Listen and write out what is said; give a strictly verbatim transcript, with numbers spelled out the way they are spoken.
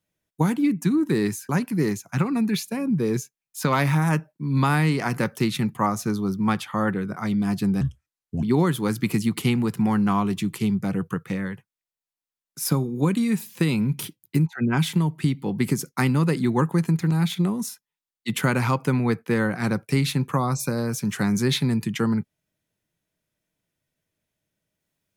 why do you do this like this? I don't understand this. So I had, my adaptation process was much harder than I imagined than yeah. yours was, because you came with more knowledge, you came better prepared. So what do you think international people, because I know that you work with internationals, you try to help them with their adaptation process and transition into German.